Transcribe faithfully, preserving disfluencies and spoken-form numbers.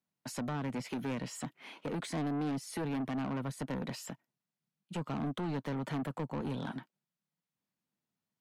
baaritiskin vieressä ja yksinäinen mies syrjempänä olevassa pöydässä, joka on tuijotellut häntä koko illan.